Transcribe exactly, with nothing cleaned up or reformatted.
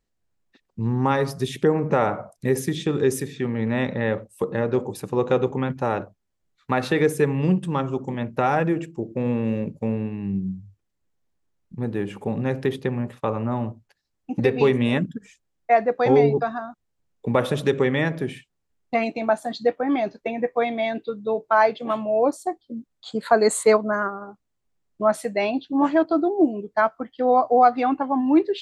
Mas deixa eu te perguntar, esse, estilo- esse filme, né, é, fo- é docu- você falou que é documentário, mas chega a ser muito mais documentário, tipo, com, com, meu Deus, com, não é testemunho que fala, não, Entrevista. depoimentos, É depoimento, ou aham. com bastante depoimentos? Tem, tem bastante depoimento. Tem o depoimento do pai de uma moça que, que faleceu na, no acidente. Morreu todo mundo, tá? Porque o, o avião estava muito